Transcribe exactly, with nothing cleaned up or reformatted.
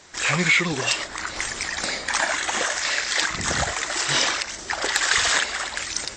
抬那个石头过来。